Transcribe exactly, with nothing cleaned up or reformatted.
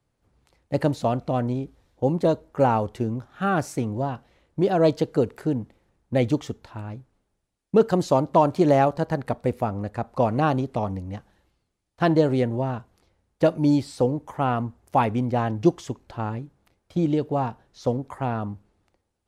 ในคำสอนตอนนี้ผมจะกล่าวถึงห้าสิ่งว่ามีอะไรจะเกิดขึ้นในยุคสุดท้ายเมื่อคำสอนตอนที่แล้วถ้าท่านกลับไปฟังนะครับก่อนหน้านี้ตอนหนึ่งเนี่ยท่านได้เรียนว่าจะมีสงครามฝ่ายวิญญาณยุคสุดท้ายที่เรียกว่าสงคราม